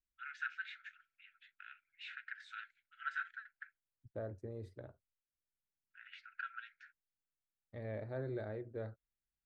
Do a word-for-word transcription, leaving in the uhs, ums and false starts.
ما سألتكش مش أوروبية، مش مش فاكر السؤال. هو أنا سألتك. سألتنيش لا. ماشي، طب كمل أنت. آه، هل اللعيب ده